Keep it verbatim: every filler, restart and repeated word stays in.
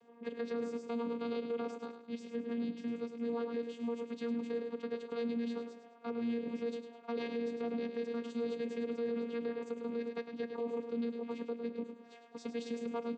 Wiele czasu zostaną nadal dorasta. Jeśli zwykle czy zastanęła już, może być ją musieli poczekać kolejny miesiąc, aby je użyć, ale jest planuję wyznaczyć więcej rodzajów rozgrzewek osadzonych, takich jak koło fortuny w obozie favorytów. Osobiście z